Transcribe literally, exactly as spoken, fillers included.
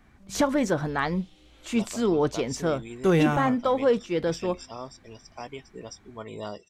消费者很难去自我检测，对啊，一般都会觉得说